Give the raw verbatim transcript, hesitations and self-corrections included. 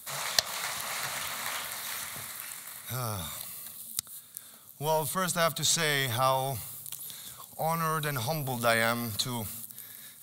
Well, first I have to say how honored and humbled I am to